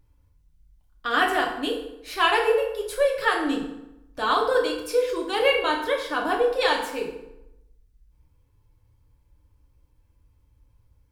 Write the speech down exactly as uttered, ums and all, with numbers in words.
আজ আপনি সারাদিনে কিছুই খাননি, তাও তো দেখছি সুগারের মাত্রা স্বাভাবিকই আছে।